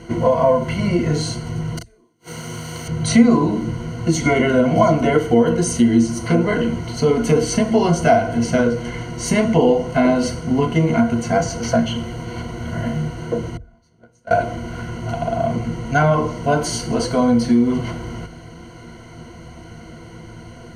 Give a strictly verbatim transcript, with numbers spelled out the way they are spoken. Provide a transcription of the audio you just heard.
Well, our P is two. two is greater than one, therefore the series is converging. So it's as simple as that. It's as simple as looking at the test, essentially. All right. So that's that. Um, now let's let's go into